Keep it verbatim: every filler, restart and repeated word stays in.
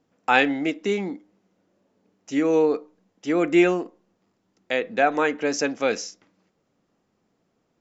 I'm meeting Theo Theophile at Damai Crescent first